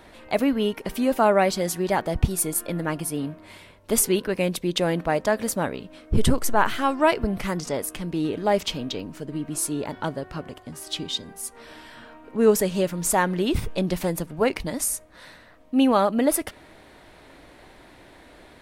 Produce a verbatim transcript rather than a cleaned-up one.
Every week, a few of our writers read out their pieces in the magazine. This week, we're going to be joined by Douglas Murray, who talks about how right-wing candidates can be life-changing for the B B C and other public institutions. We also hear from Sam Leith in defence of wokeness. Meanwhile, Melissa